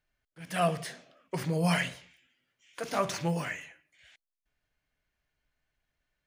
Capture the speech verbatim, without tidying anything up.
Get out of my way. Get out of my way.